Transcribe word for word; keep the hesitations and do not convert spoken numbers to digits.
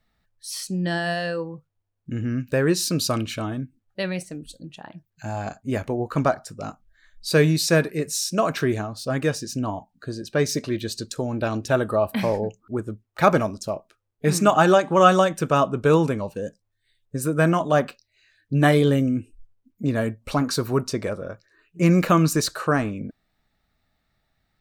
Snow. Mm-hmm. There is some sunshine. There is some sunshine. Uh, yeah, but we'll come back to that. So you said it's not a treehouse. I guess it's not, because it's basically just a torn down telegraph pole with a cabin on the top. It's mm. not, I like, what I liked about the building of it is that they're not like nailing, you know, planks of wood together. In comes this crane.